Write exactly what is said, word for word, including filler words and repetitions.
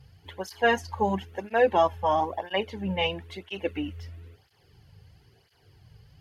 It was first called the Mobile File and later renamed to Gigabeat.